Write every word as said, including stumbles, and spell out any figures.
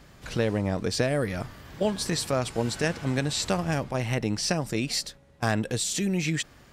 clearing out this area. Once this first one's dead, I'm going to start out by heading southeast, and as soon as you